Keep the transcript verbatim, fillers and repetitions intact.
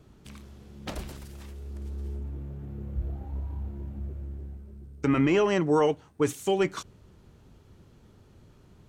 The mammalian world was fully